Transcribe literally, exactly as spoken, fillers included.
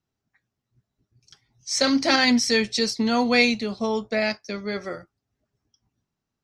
Sometimes there's just no way to hold back the river.